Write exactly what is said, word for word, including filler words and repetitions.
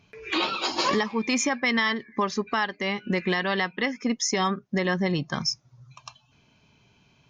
La justicia penal, por su parte, declaró la prescripción de los delitos.